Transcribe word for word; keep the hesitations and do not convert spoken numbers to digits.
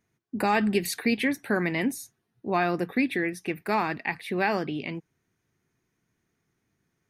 God gives creatures permanence, while the creatures give God actuality and